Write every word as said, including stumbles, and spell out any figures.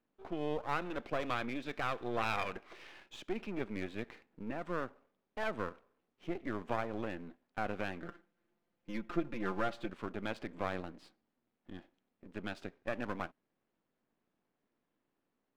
cool, I'm going to play my music out loud. Speaking of music, never, ever hit your violin out of anger. You could be arrested for domestic violence. Yeah, domestic, eh, never mind.